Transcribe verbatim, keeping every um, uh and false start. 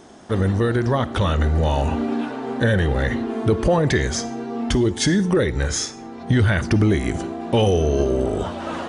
of inverted rock climbing wall. Anyway, the point is, to achieve greatness, you have to believe. Oh.